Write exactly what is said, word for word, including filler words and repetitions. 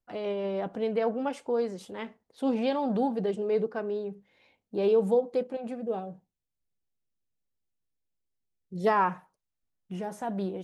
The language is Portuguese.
é, aprender algumas coisas, né? Surgiram dúvidas no meio do caminho. E aí eu voltei para o individual. Já, já sabia.